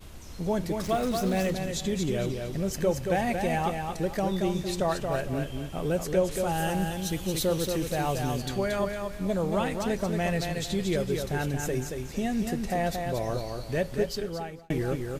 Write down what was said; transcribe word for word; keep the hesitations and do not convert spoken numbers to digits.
We're going to close the Management Studio, and let's go back out, click on the Start button. Uh, let's go find S Q L Server two thousand twelve. I'm going to right-click on Management Studio this time and say Pin to Taskbar. That puts it right here.